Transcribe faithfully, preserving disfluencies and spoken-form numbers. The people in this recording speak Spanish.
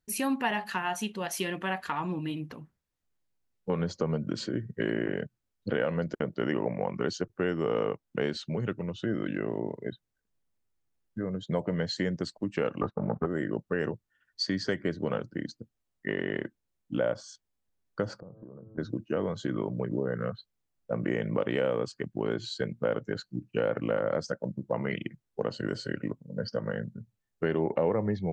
canción para cada situación o para cada momento. Honestamente sí. Eh, realmente te digo, como Andrés Cepeda es muy reconocido, yo es, yo no es no que me siente escucharlas, como te digo, pero sí sé que es buen artista, que las pocas canciones que he escuchado han sido muy buenas, también variadas, que puedes sentarte a escucharla hasta con tu familia, por así decirlo, honestamente. Pero ahora mismo